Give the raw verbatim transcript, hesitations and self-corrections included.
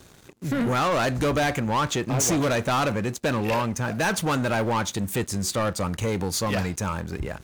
Well, I'd go back and watch it and I see what it. I thought of it. It's been a yeah. long time. That's one that I watched in fits and starts on cable so yeah. many times that yeah.